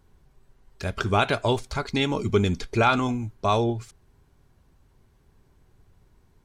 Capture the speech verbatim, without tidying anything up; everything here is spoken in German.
Der private Auftragnehmer übernimmt Planung, Bau,